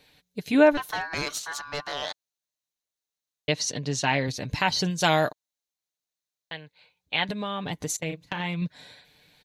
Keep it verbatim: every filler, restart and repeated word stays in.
If you ever think gifts and desires and passions are and and a mom at the same time,